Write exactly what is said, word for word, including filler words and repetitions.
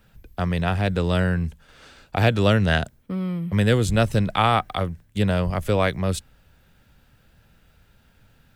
I mean, I had to learn, I had to learn that. Mm. I mean, there was nothing, I, I, you know, I feel like most